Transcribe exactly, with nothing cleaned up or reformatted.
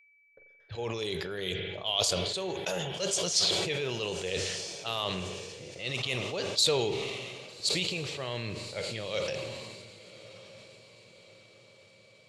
Totally agree. Awesome. So let's let's pivot a little bit. Um, and again, what so speaking from uh, you know uh,